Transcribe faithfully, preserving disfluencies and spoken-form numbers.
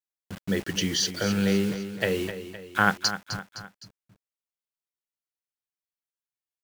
may produce only a at